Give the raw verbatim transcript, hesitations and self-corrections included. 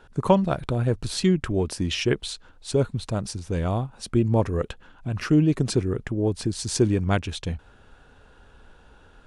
The conduct I have pursued towards these ships, circumstanced as they are, has been moderate, and truly considerate towards his Sicilian Majesty.